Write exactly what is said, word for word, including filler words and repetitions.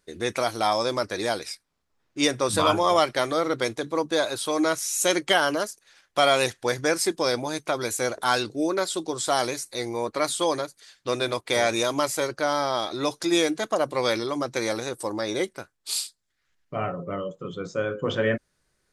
de traslado de materiales. Y entonces vamos Vale. abarcando de repente propia- zonas cercanas para después ver si podemos establecer algunas sucursales en otras zonas donde nos Oh, quedaría más cerca los clientes para proveerles los materiales de forma directa. claro, claro. Entonces, eh, pues sería